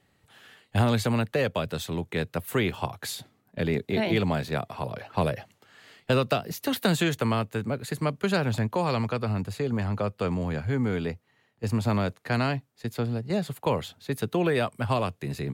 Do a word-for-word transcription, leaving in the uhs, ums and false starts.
Ja hän oli semmoinen teepaita, jossa luki, että free hugs, eli Hei. ilmaisia haloja, haleja. Ja tota, sitten jostain syystä mä ajattelin, että mä, siis mä pysähdyn sen kohdalla, mä katson häntä silmiä, hän katsoi muuhun ja hymyili. Ja sitten mä sanoin, että can I? Sitten se oli silleen, että yes of course. Sitten se tuli ja me halattiin siinä